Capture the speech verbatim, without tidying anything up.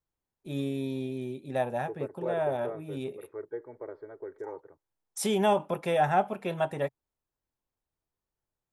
Y, y la verdad, la Súper fuerte película, entonces, súper uy, fuerte en comparación a cualquier otro. sí, no, porque, ajá, porque el material